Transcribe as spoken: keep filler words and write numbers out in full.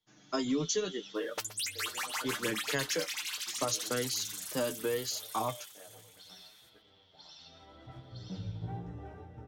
A utility player. He played catcher, first base, third base, outfield.